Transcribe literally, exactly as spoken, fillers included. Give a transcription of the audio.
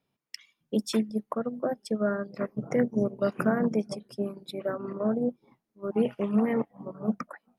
Iki gikorwa kibanza gutegurwa kandi kikinjira muri buri umwe mu mutwe